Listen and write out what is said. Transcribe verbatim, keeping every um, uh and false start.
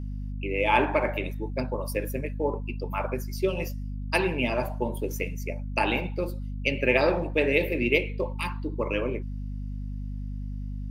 ideal para quienes buscan conocerse mejor y tomar decisiones alineadas con su esencia. Talentos, entregado en un P D F directo a tu correo electrónico.